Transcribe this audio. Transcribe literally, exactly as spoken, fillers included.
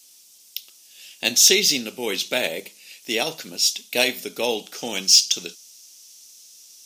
And seizing the boy's bag, the alchemist gave the gold coins to the